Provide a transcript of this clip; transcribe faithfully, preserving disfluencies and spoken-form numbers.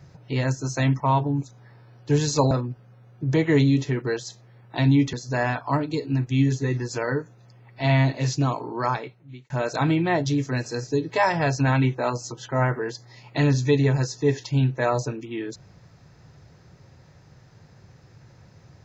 he has the same problems. There's just a lot of bigger YouTubers and YouTubers that aren't getting the views they deserve, and it's not right. Because, I mean, Matt G, for instance, the guy has ninety thousand subscribers, and his video has fifteen thousand views.